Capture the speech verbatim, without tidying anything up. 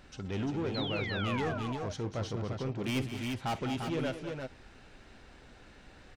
De Lugo, en Augas do Miño, o seu paso por Conturiz, a Policía Nacional